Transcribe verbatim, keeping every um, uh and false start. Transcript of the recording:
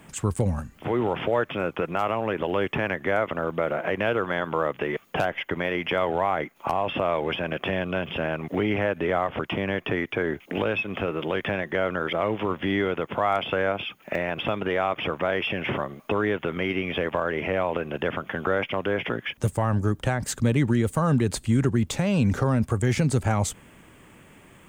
were formed. We were fortunate that not only the lieutenant governor, but another member of the tax committee, Joe Wright, also was in attendance, and we had the opportunity to listen to the lieutenant governor's overview of the process and some of the observations from three of the meetings they've already held in the different congressional districts. The Farm Group Tax Committee reaffirmed its view to retain current provisions of House